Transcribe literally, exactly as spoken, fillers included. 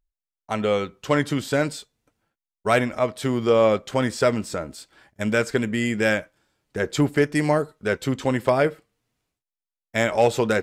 on the twenty-two cents, riding up to the twenty-seven cents. And that's going to be that, that two fifty mark, that two twenty-five, and also that